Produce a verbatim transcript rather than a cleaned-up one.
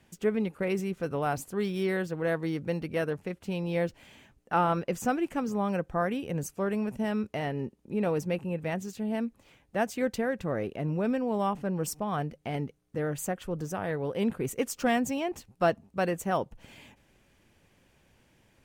It's driven you crazy for the last three years or whatever. You've been together fifteen years. Um, if somebody comes along at a party and is flirting with him and, you know, is making advances to him, that's your territory. And women will often respond, and their sexual desire will increase. It's transient, but but it's help.